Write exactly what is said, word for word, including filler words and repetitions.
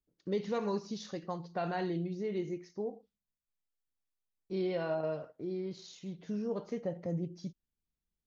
Mais tu vois, moi aussi, je fréquente pas mal les musées, les expos. Et, euh, et je suis toujours, tu sais, t'as, t'as des petits